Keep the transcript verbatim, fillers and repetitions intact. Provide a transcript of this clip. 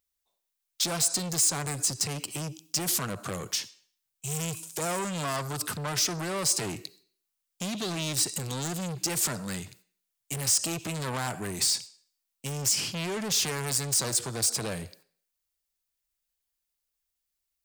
Justin decided to take a different approach, and he fell in love with commercial real estate. He believes in living differently, in escaping the rat race, and he's here to share his insights with us today.